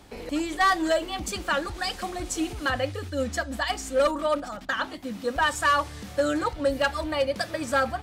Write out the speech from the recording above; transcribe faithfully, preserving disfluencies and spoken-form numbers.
Thì ra người anh em chinh phạt lúc nãy không lên chín mà đánh từ từ chậm rãi slow roll ở tám để tìm kiếm ba sao. Từ lúc mình gặp ông này đến tận bây giờ vẫn